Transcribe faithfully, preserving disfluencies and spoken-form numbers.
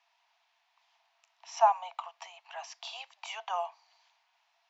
самые крутые броски в дзюдо